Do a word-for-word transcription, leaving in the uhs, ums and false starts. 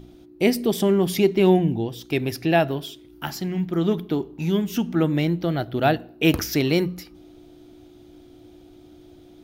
Estos son los siete hongos que mezclados hacen un producto y un suplemento natural excelente.